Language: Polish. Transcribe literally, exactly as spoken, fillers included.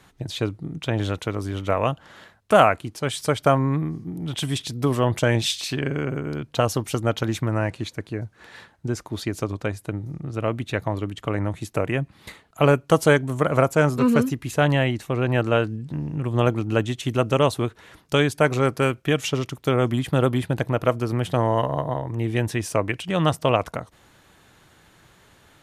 więc się część rzeczy rozjeżdżała. Tak, i coś, coś tam, rzeczywiście dużą część czasu przeznaczaliśmy na jakieś takie dyskusje, co tutaj z tym zrobić, jaką zrobić kolejną historię. Ale to, co jakby wracając do mhm. kwestii pisania i tworzenia dla, równolegle dla dzieci i dla dorosłych, to jest tak, że te pierwsze rzeczy, które robiliśmy, robiliśmy tak naprawdę z myślą o, o mniej więcej sobie, czyli o nastolatkach.